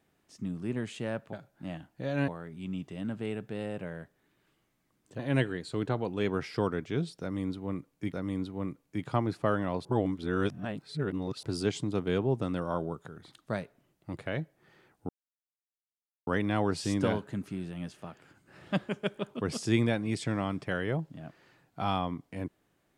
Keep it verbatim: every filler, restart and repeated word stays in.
it's new leadership, yeah, yeah. yeah or you need to innovate a bit, or. And I agree. So we talk about labor shortages. That means when that means when the economy's firing all homes, there is right. certain positions available, then there are workers. Right. Okay. Right now we're seeing still that, confusing as fuck. We're seeing that in Eastern Ontario. Yeah. Um, and